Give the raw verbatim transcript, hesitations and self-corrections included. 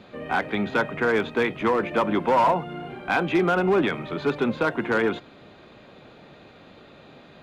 Acting Secretary of State George W. Ball, and G. Menon Williams, Assistant Secretary of State.